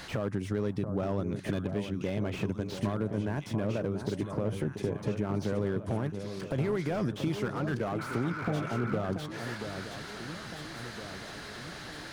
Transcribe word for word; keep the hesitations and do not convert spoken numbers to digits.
Chargers really did well in, in a division game. I should have been smarter than that to know that it was going to be closer to, to John's earlier point. But here we go. The Chiefs are underdogs, three-point underdogs.